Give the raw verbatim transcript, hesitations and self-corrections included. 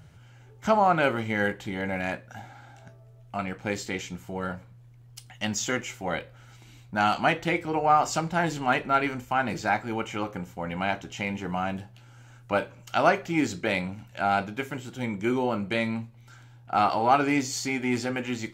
come on over here to your internet on your PlayStation four and search for it. Now, it might take a little while. Sometimes you might not even find exactly what you're looking for, and you might have to change your mind. But I like to use Bing. Uh, the difference between Google and Bing, uh, a lot of these, see these images, you